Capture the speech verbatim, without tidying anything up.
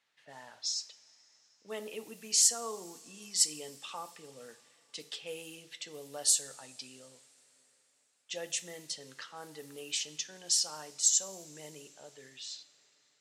fast, when it would be so easy and popular to cave to a lesser ideal. Judgment and condemnation turn aside so many others.